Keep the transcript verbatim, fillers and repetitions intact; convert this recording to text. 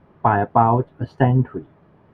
by about a century.